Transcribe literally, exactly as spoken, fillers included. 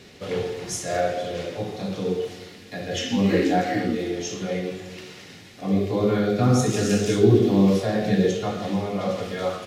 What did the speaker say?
Tisztelt oktató, kedves kollégák, hölgyeim és uraim! Amikor tanszékvezető úrtól felkérést kaptam arra, hogy a